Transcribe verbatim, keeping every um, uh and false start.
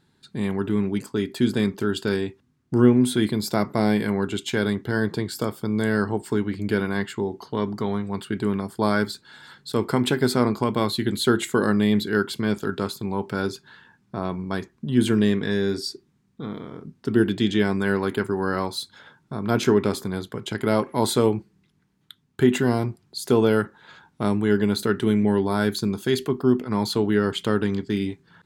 and we're doing weekly Tuesday and Thursday rooms, so you can stop by, and we're just chatting parenting stuff in there. Hopefully we can get an actual club going once we do enough lives. So come check us out on Clubhouse. You can search for our names, Eric Smith or Dustin Lopez. Um, my username is uh, The Bearded D J on there, like everywhere else. I'm not sure what Dustin is, but check it out. Also, Patreon, still there. Um, we are going to start doing more lives in the Facebook group, and also we are starting the